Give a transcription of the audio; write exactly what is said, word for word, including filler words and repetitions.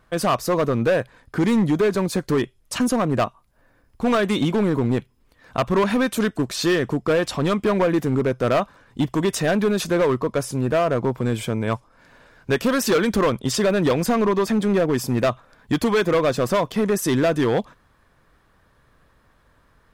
에서 앞서가던데 그린 뉴딜 정책 도입 찬성합니다. 콩아이디 이공일공님, 앞으로 해외 출입국 시 국가의 전염병 관리 등급에 따라 입국이 제한되는 시대가 올 것 같습니다. 라고 보내주셨네요. 네, 케이비에스 열린 토론, 이 시간은 영상으로도 생중계하고 있습니다. 유튜브에 들어가셔서 케이비에스 일 라디오